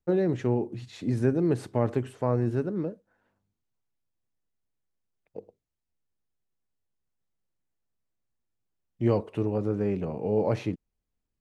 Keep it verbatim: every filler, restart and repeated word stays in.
Öyleymiş o, hiç izledin mi? Spartaküs falan izledin mi? Yok, Truva'da değil o. O Aşil.